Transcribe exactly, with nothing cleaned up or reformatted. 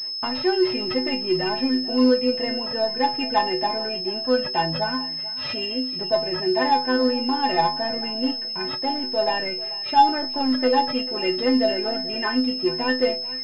Așa îl simte pe ghidajul unul dintre muzeografii planetarului din Constanța și, după prezentarea carului mare, a carului mic, a stelei polare și a unor constelații cu legendele lor din antichitate,